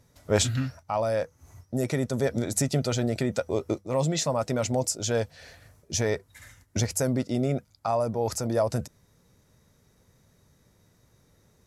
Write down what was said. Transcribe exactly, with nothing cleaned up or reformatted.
Vieš, mm-hmm. ale niekedy to, cítim to, že niekedy ta, rozmýšľam a tým až moc, že, že, že chcem byť iný, alebo chcem byť autentický.